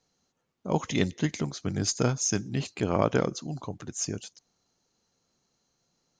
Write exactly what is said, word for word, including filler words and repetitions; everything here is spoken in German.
Auch die Entwicklungsminister sind nicht gerade als unkompliziert.